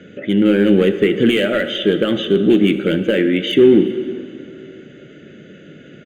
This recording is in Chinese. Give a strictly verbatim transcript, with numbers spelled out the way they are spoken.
评论认为，腓特烈二世当时目的可能在于羞辱